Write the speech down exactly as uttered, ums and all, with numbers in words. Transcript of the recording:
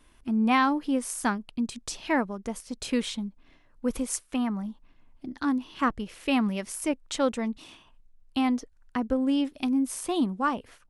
and now he is sunk into terrible destitution, with his family, an unhappy family of sick children, and, I believe, an insane wife.